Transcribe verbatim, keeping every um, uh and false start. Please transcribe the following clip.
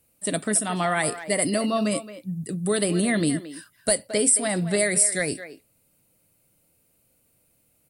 and a person on my right that at no moment were they near me, but they swam very straight.